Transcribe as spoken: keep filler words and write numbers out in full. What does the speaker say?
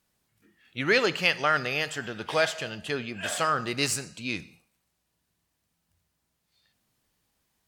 You really can't learn the answer to the question until you've discerned it isn't you.